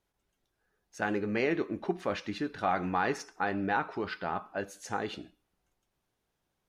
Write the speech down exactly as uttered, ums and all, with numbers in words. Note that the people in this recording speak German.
Seine Gemälde und Kupferstiche tragen meist einen Merkurstab als Zeichen.